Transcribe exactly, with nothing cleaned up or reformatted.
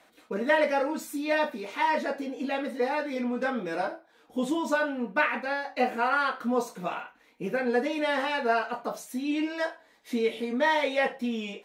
ولذلك روسيا في حاجة إلى مثل هذه المدمرة، خصوصا بعد إغراق موسكفا. إذن لدينا هذا التفصيل في حماية